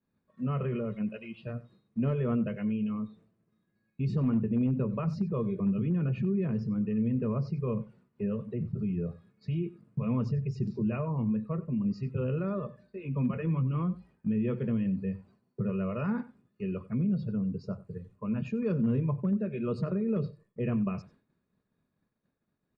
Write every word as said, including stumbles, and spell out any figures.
no arregló alcantarillas, no levanta caminos, hizo mantenimiento básico que cuando vino la lluvia, ese mantenimiento básico quedó destruido. ¿Sí? ¿Podemos decir que circulábamos mejor que el municipio del lado? Sí, comparémonos mediocremente. Pero la verdad que los caminos eran un desastre. Con la lluvia nos dimos cuenta que los arreglos eran básicos.